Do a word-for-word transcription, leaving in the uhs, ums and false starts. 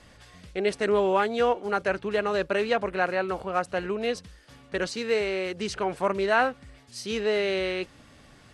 en este nuevo año, una tertulia no de previa porque la Real no juega hasta el lunes, pero sí de disconformidad, sí de